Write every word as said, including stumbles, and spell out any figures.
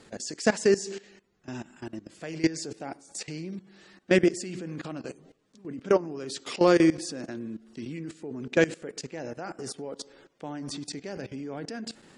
uh, successes uh, and in the failures of that team. Maybe it's even kind of the, when you put on all those clothes and the uniform and go for it together, that is what binds you together, who you identify